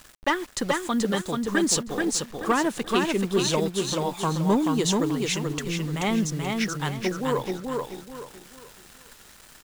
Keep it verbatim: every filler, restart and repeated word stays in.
Back to the Back fundamental, to the fundamental principle, principle, gratification, gratification results, results from a harmonious, harmonious relation between man's nature and the world. And the world.